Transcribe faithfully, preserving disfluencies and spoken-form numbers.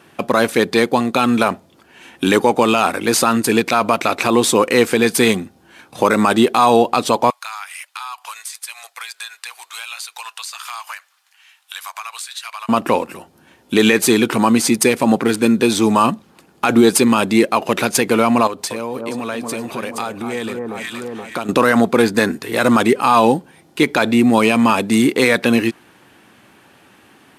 a private kwa Nkandla le kokolare le santse le tla batla tlhaloso e feletseng gore madi ao a tswa kwa kae a kgontshitse mo presidente go duela sekoloto sa gagwe. Lefapha la Bosetšhaba la Matlotlo le letse le tlhomamisitse fa mo presidente Zuma a duetse madi a kgotlatshekelo ya molaotheo e mo laetseng gore a duele. Kantoro ya mo presidente ya re madi ao ke kadimo ya madi e ya tenegi